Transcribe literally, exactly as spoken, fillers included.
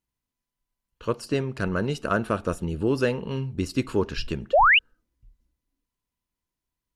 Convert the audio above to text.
Trotzdem kann man nicht einfach das Niveau senken, bis die Quote stimmt.